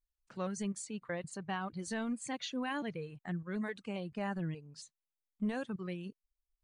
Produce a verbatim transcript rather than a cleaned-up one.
closing secrets about his own sexuality and rumored gay gatherings. Notably,